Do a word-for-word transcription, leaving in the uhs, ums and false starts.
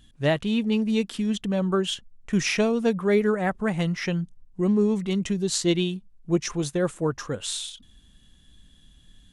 That evening the accused members, to show the greater apprehension, removed into the city, which was their fortress.